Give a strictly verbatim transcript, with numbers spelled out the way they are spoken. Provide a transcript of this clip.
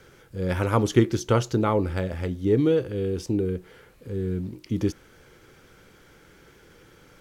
Uh, han har måske ikke det største navn her, herhjemme, uh, sådan, uh, uh, i det